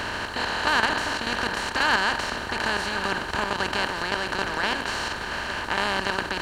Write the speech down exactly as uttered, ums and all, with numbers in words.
But you could start because you would probably get really good rent and it would be